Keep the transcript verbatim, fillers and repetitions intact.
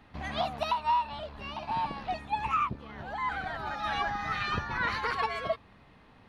He did it! He did it! He did it!